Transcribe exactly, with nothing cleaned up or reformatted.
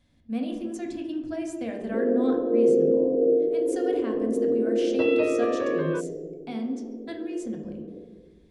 Many things are taking place there that are not reasonable, and so it happens that we are ashamed of such dreams, and unreasonably.